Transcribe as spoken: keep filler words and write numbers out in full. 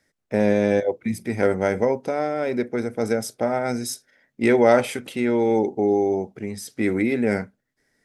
É, o príncipe Harry vai voltar e depois vai fazer as pazes. E eu acho que o, o príncipe William